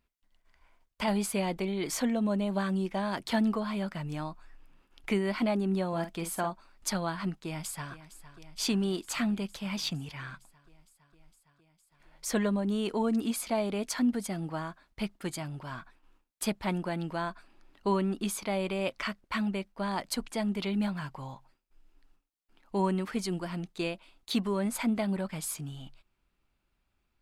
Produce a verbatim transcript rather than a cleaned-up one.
다윗의 아들 솔로몬의 왕위가 견고하여 가며 그 하나님 여호와께서 저와 함께하사 심히 창대케 하시니라. 솔로몬이 온 이스라엘의 천부장과 백부장과 재판관과 온 이스라엘의 각 방백과 족장들을 명하고 온 회중과 함께 기브온 산당으로 갔으니